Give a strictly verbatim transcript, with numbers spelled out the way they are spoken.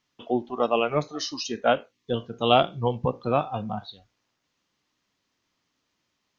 La cultura de la nostra societat i el català no en pot quedar al marge.